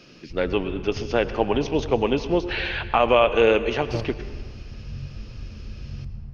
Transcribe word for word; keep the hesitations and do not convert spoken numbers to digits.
Die sind halt so, das ist halt Kommunismus, Kommunismus. Aber äh, ich habe das Gefühl,